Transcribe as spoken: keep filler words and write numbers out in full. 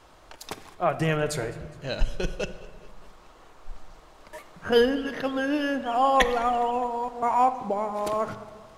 Oh, damn, that's right. Yeah.